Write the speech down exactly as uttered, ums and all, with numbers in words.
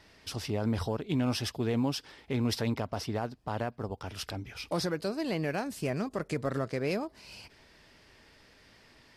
sociedad mejor y no nos escudemos en nuestra incapacidad para provocar los cambios. O sobre todo en la ignorancia, ¿no? Porque por lo que veo...